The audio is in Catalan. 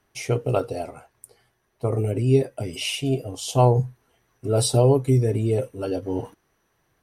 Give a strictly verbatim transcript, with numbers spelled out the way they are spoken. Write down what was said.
Xopa la terra, tornaria a eixir el sol i la saó cridaria la llavor.